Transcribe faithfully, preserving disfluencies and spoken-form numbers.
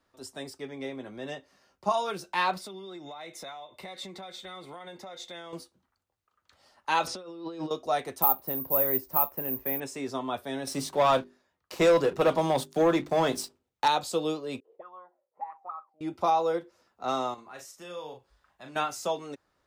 this Thanksgiving game in a minute. Pollard's absolutely lights out, catching touchdowns, running touchdowns. Absolutely looked like a top ten player. He's top ten in fantasy. He's on my fantasy squad. Killed it. Put up almost forty points. Absolutely killer. Hats off to you, Pollard. Um, I still am not sold on the